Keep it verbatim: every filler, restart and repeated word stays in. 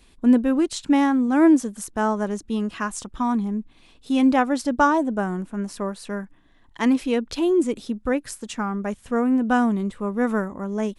When the bewitched man learns of the spell that is being cast upon him, he endeavors to buy the bone from the sorcerer, and if he obtains it, he breaks the charm by throwing the bone into a river or lake.